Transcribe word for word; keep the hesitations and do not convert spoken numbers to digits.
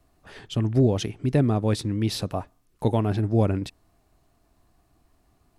Se on vuosi. Miten mä voisin missata kokonaisen vuoden?